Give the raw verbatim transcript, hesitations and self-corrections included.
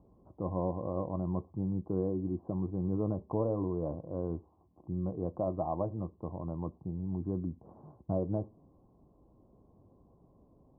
toho onemocnění to je, i když samozřejmě to nekoreluje s tím, jaká závažnost toho onemocnění může být. Na jedné